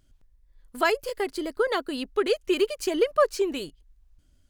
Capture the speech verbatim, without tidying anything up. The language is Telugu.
వైద్య ఖర్చులకు నాకు ఇప్పుడే తిరిగి చెల్లింపు వచ్చింది.